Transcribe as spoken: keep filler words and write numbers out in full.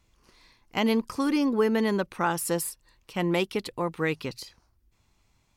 And including women in the process can make it or break it.